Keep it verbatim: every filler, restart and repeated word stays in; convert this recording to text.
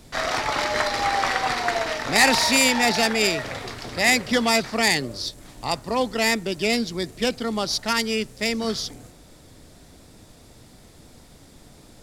Merci, mes amis. Thank you, my friends. Our program begins with Pietro Mascagni, famous